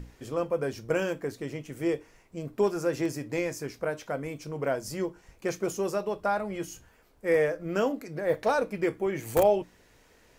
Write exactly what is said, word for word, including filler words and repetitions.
As lâmpadas brancas que a gente vê em todas as residências praticamente no Brasil, que as pessoas adotaram isso. É, não, é claro que depois volta